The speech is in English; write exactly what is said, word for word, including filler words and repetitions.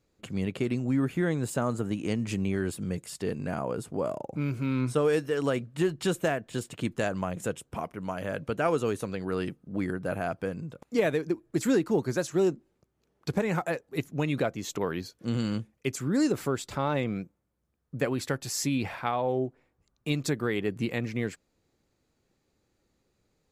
communicating, we were hearing the sounds of the engineers mixed in now as well. Mm-hmm. So it, it like just, just that, just to keep that in mind, because that just popped in my head. But that was always something really weird that happened. Yeah, they, they, it's really cool because that's really, depending on how, if when you got these stories, mm-hmm. it's really the first time that we start to see how integrated the engineers